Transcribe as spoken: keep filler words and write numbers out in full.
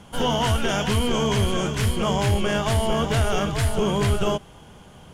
نبود نام آدم بود.